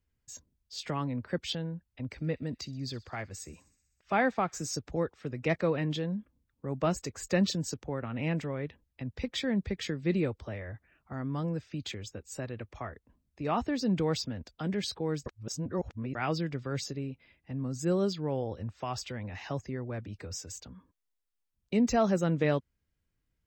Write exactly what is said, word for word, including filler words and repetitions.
strong encryption, and commitment to user privacy. Firefox's support for the Gecko engine, robust extension support on Android, and picture-in-picture video player are among the features that set it apart. The author's endorsement underscores the browser diversity and Mozilla's role in fostering a healthier web ecosystem. Intel has unveiled